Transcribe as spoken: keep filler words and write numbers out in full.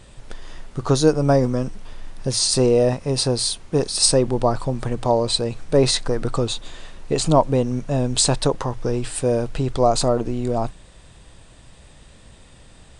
because at the moment, as Seer, it says it's disabled by company policy, basically because it's not been um, set up properly for people outside of the United